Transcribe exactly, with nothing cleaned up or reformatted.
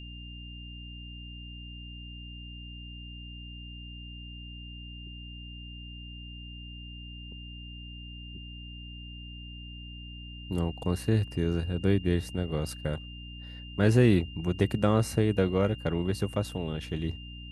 Não, com certeza. É doideira esse negócio, cara. Mas aí, vou ter que dar uma saída agora, cara. Vou ver se eu faço um lanche ali.